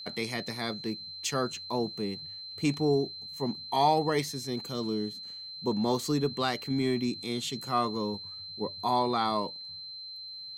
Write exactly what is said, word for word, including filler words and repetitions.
they had to have the church open. People from all races and colors, but mostly the black community in Chicago, were all out